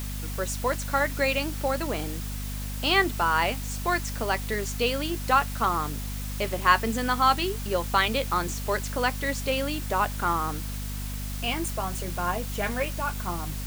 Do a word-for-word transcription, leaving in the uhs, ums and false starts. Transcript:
for sports card grading for the win, and by sports collectors daily dot com. If it happens in the hobby, you'll find it on sports collectors daily dot com. And sponsored by gem rate dot com.